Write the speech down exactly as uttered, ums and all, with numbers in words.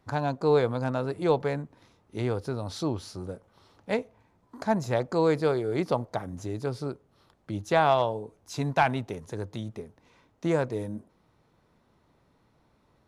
看看各位有没有看到这右边也有这种素食的，哎，看起来各位就有一种感觉，就是比较清淡一点，这个第一点。第二点，